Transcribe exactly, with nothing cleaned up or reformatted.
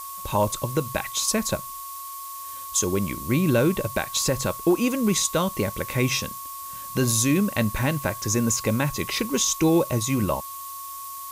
part of the batch setup. So when you reload a batch setup or even restart the application, the zoom and pan factors in the schematic should restore as you launch.